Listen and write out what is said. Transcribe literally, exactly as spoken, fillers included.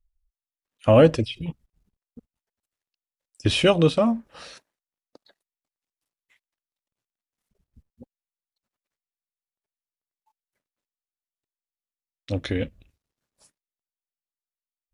Ah ouais, t'es sûr? T'es sûr de ça? Ok.